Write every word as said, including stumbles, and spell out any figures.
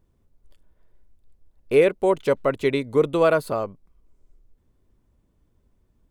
airport Chapparchiri Gurdwara Sahib